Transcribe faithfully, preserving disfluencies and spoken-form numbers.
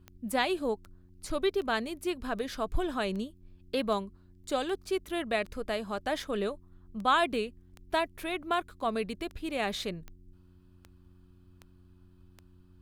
যাইহোক, ছবিটি বাণিজ্যিকভাবে সফল হয়নি এবং চলচ্চিত্রের ব্যর্থতায় হতাশ হলেও বার্ডে তাঁর ট্রেডমার্ক কমেডিতে ফিরে আসেন।